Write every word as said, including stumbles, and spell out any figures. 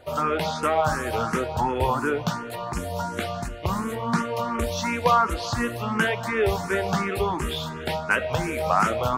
her side of the border. Mm, she was a sitting there giving me looks that made my mouth